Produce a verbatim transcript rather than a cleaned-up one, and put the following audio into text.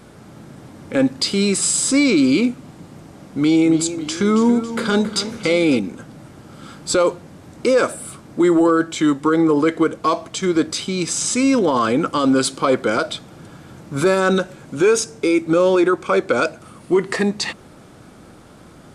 And T C means to contain. So if we were to bring the liquid up to the T C line on this pipette, then this eight milliliter pipette would contain